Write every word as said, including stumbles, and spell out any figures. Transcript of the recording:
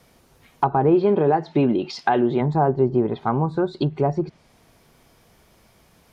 Apareix en relats bíblics, al·lusions a altres llibres famosos i clàssics.